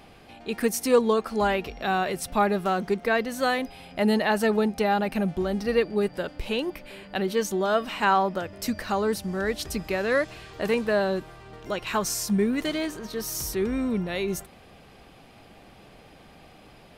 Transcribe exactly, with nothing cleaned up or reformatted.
it could still look like uh, it's part of a good guy design. And then as I went down, I kind of blended it with the pink, and I just love how the two colors merged together. I think the like how smooth it is is just so nice.